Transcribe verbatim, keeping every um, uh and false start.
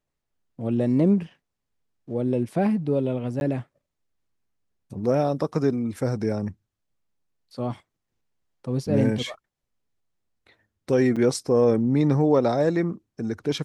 ولا النمر ولا الفهد ولا الغزالة؟ والله اعتقد الفهد يعني. صح. طب اسأل انت ماشي. بقى. طيب يا اسطى، مين هو العالم اللي اكتشف